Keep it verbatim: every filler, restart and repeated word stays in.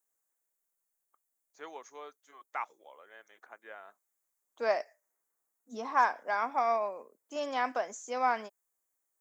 结果说就大火了，人也没看见。对，遗憾。然后丁娘本希望你